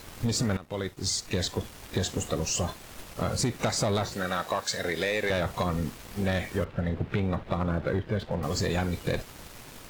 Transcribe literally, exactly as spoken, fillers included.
missä mennään poliittisessa keskustelussa. Sitten tässä on läsnä nämä kaksi eri leiriä, jotka on ne, jotka niin kuin pingottaa näitä yhteiskunnallisia jännitteitä